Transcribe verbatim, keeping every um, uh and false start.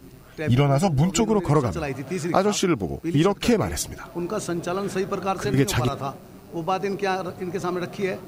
일어나서 문 쪽으로 걸어가며 아저씨를 보고 이렇게 말했습니다. 그게 자기